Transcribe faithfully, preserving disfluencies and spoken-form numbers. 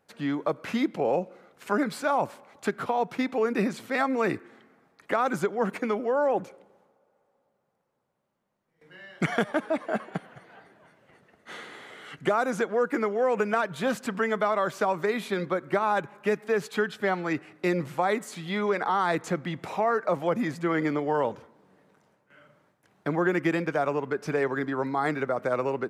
rescue a people for himself, to call people into his family. God is at work in the world. Amen. God is at work in the world, and not just to bring about our salvation, but God, get this, church family, invites you and I to be part of what he's doing in the world. And we're going to get into that a little bit today. We're going to be reminded about that a little bit